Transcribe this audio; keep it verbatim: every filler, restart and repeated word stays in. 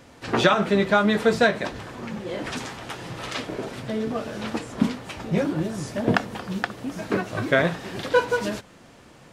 Jean, can you come here for a second? Yeah. Are you what? Yeah. Yeah. Okay.